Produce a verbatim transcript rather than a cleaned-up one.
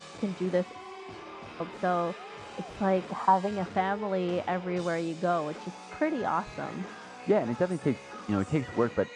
can do this. So it's like having a family everywhere you go, which is pretty awesome. Yeah, and it definitely takes, you know, it takes work, but